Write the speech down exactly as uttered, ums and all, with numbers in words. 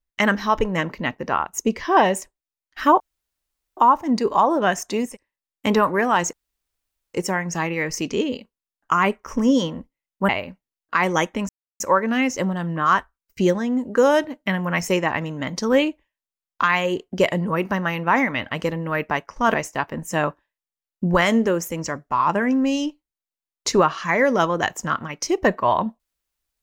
and I'm helping them connect the dots. Because how often do all of us do things and don't realize it's our anxiety or O C D? I clean when I like things organized, and when I'm not feeling good, and when I say that, I mean mentally, I get annoyed by my environment. I get annoyed by clutter stuff. And so when those things are bothering me to a higher level that's not my typical,